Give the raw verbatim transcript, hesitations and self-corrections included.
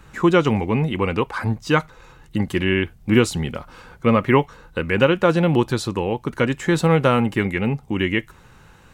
효자 종목은 이번에도 반짝 인기를 누렸습니다. 그러나 비록 메달을 따지는 못했어도 끝까지 최선을 다한 경기는 우리에게